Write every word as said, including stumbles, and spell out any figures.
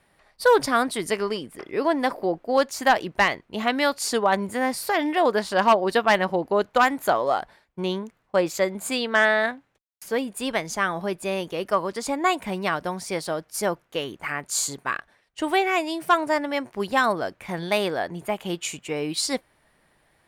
所以我常举这个例子，如果你的火锅吃到一半，你还没有吃完，你正在涮肉的时候，我就把你的火锅端走了，您会生气吗？所以基本上我会建议给狗狗这些耐啃咬东西的时候，就给它吃吧，除非它已经放在那边不要了，啃累了，你再可以取决于是